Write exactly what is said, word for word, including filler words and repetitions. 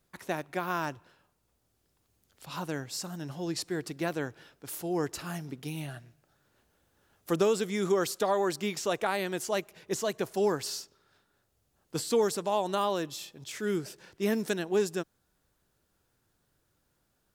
that God, Father, Son, and Holy Spirit together before time began. For those of you who are Star Wars geeks like I am, it's like, it's like the Force, the source of all knowledge and truth, the infinite wisdom.